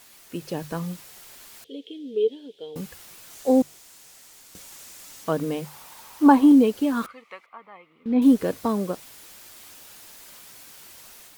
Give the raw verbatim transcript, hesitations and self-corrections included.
پی چاہتا ہوں، لیکن میرا اکاؤنٹ او اور میں مہینے کے آخر تک ادائیگی نہیں کر پاؤں گا۔